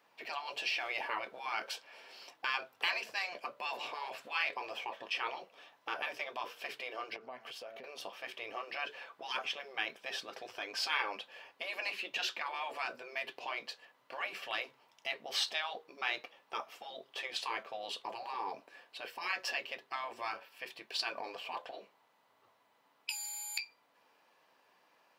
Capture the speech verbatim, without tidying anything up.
because I want to show you how it works. Um, anything above halfway on the throttle channel, uh, anything above fifteen hundred microseconds or fifteen hundred will actually make this little thing sound. Even if you just go over the midpoint briefly, it will still make that full two cycles of alarm. So if I take it over fifty percent on the throttle,